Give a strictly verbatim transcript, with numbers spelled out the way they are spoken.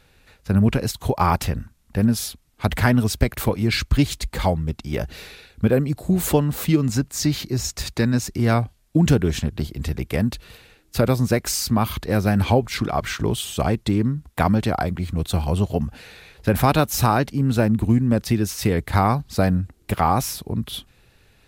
Seine Mutter ist Kroatin. Dennis hat keinen Respekt vor ihr, spricht kaum mit ihr. Mit einem I Q von vierundsiebzig ist Dennis eher unterdurchschnittlich intelligent. zweitausendsechs macht er seinen Hauptschulabschluss. Seitdem gammelt er eigentlich nur zu Hause rum. Sein Vater zahlt ihm seinen grünen Mercedes C L K, sein Gras und